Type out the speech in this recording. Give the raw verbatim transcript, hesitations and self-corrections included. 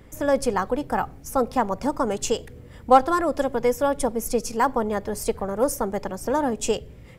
जिला गुड़िकर संख्या कमी। वर्तमान उत्तर प्रदेश चौबीस जिला बन्या दृष्टिकोण संवेदनशील रही।